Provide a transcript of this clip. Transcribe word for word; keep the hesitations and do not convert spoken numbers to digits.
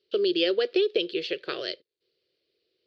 media what they think you should call it.